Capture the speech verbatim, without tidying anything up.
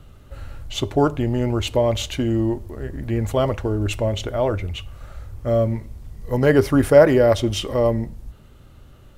support the immune response to the inflammatory response to allergens. Um, omega three fatty acids um,